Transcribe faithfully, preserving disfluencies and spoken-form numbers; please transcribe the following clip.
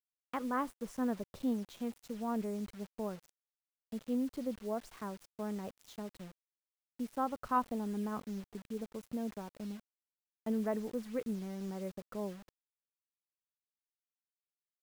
At last the son of a king chanced to wander into the forest, and came to the dwarf's house for a night's shelter. He saw the coffin on the mountain with the beautiful snowdrop in it, and read what was written there in letters of gold.